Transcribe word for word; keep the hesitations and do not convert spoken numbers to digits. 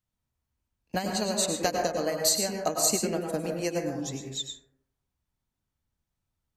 Naix a la ciutat de València al si d'una família de músics.